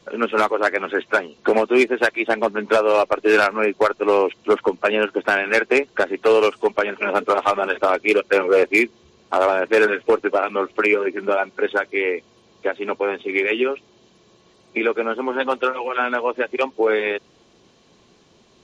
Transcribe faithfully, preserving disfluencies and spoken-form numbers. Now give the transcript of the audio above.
no es una cosa que nos extrañe. Como tú dices, aquí se han concentrado a partir de las nueve y cuarto los, los compañeros que están en ERTE. Casi todos los compañeros que nos han trabajado han estado aquí, los tengo que decir. Agradecer el esfuerzo y parando el frío, diciendo a la empresa que, que así no pueden seguir ellos. Y lo que nos hemos encontrado con la negociación, pues